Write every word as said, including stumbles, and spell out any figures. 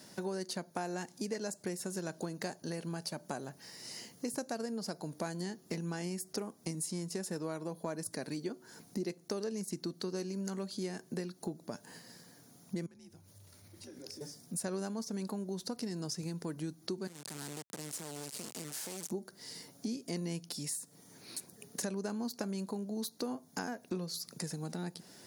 lago de Chapala y de las presas de la cuenca Lerma-Chapala. Esta tarde nos acompaña el maestro en ciencias Eduardo Juárez Carrillo, director del Instituto de Limnología del CUCBA. Bienvenido. Muchas gracias. Saludamos también con gusto a quienes nos siguen por YouTube, en el canal de Prensa U E G, en Facebook y en X. Saludamos también con gusto a los que se encuentran aquí